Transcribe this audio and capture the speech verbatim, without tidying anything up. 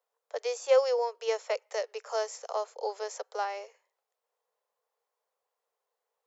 But this year we won't be affected because of oversupply.